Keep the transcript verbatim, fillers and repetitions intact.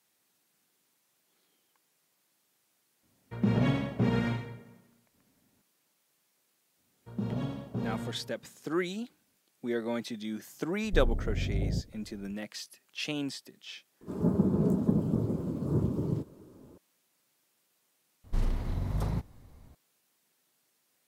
Now for step three, we are going to do three double crochets into the next chain stitch.